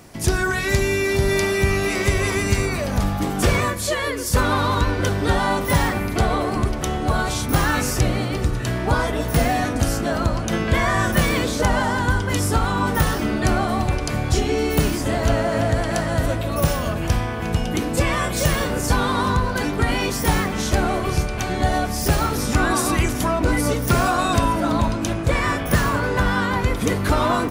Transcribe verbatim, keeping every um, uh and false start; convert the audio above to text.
Redemption song, the blood that flowed, washed my sin whiter than the snow. Lavish love is all I know, Jesus. Redemption song, the grace that shows love so strong. Mercy from the throne, your death, our life, you conquered.